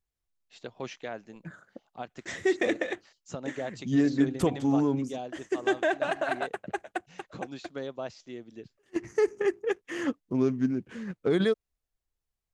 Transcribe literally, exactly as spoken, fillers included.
İşte hoş geldin. Artık işte sana gerçekleri Yeni bir söylemenin vakti topluluğumuz. geldi falan filan diye konuşmaya başlayabilir. Olabilir. Öyle